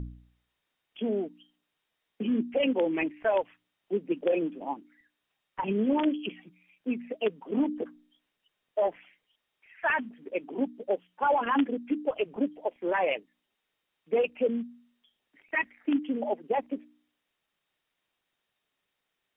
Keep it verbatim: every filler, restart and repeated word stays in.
to entangle myself with the goings on. I knew it's, it's a group of thugs, a group of power-hungry people, a group of liars. They can start thinking of justice